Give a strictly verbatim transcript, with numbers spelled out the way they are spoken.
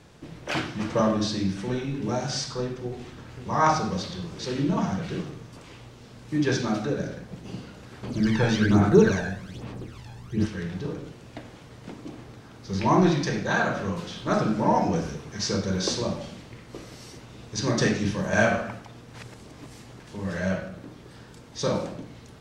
You probably see Flea, Les, Claypool, lots of us do it. So you know how to do it. You're just not good at it. And because you're not good at it, you're afraid to do it. So as long as you take that approach, nothing wrong with it, except that it's slow. It's going to take you forever. Forever. So,